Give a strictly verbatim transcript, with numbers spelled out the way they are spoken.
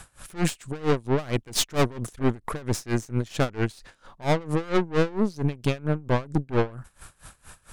first ray of light that struggled through the crevices in the shutters, Oliver arose and again unbarred the door.